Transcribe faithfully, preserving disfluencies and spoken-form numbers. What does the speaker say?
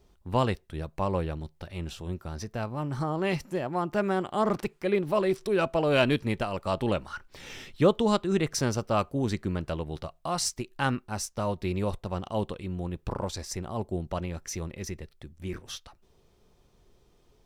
valittuja paloja, mutta en suinkaan sitä vanhaa lehteä, vaan tämän artikkelin valittuja paloja, ja nyt niitä alkaa tulemaan. Jo tuhatyhdeksänsataakuusikymmentäluvulta asti M S-tautiin johtavan autoimmuuniprosessin alkuunpanijaksi on esitetty virusta.